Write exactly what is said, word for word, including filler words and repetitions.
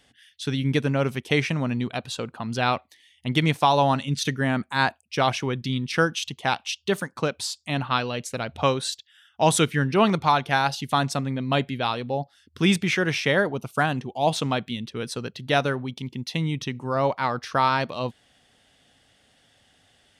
so that you can get the notification when a new episode comes out. And give me a follow on Instagram at Joshua Dean Church to catch different clips and highlights that I post. Also, if you're enjoying the podcast, you find something that might be valuable, please be sure to share it with a friend who also might be into it so that together we can continue to grow our tribe of